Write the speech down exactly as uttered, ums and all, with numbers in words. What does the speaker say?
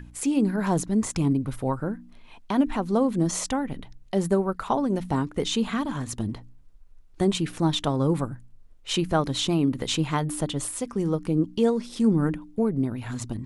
Seeing her husband standing before her, Anna Pavlovna started, as though recalling the fact that she had a husband. Then she flushed all over. She felt ashamed that she had such a sickly-looking, ill-humored, ordinary husband.